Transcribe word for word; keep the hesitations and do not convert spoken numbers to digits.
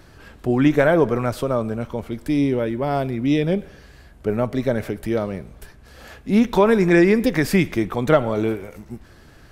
Publican algo, pero en una zona donde no es conflictiva, y van y vienen, pero no aplican efectivamente. Y con el ingrediente que sí, que encontramos, el,